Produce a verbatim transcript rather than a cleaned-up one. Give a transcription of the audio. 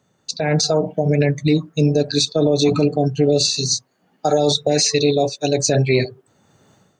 stands out prominently in the Christological controversies aroused by Cyril of Alexandria.